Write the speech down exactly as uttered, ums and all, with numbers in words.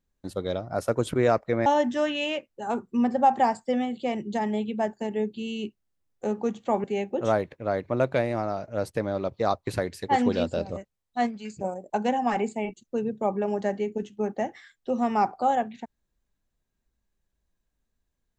वगैरह ऐसा कुछ भी आपके में? अ, जो ये अ, मतलब आप रास्ते में क्या जानने की बात कर रहे हो कि अ, कुछ प्रॉब्लम है कुछ। राइट राइट, मतलब कहीं हाँ, रास्ते में मतलब कि आपकी साइड से हाँ कुछ हो जी जाता है तो। सर। हाँ जी सर, अगर हमारी साइड से कोई भी प्रॉब्लम हो जाती है, कुछ भी होता है, तो हम आपका और आपकी